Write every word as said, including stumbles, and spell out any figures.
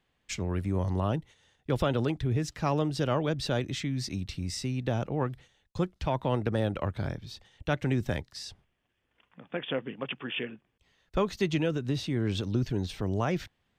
Review online. You'll find a link to his columns at our website, issues e t c dot org. Click Talk on Demand Archives. Doctor New, thanks. Thanks for having me. Much appreciated. Folks, did you know that this year's Lutherans for Life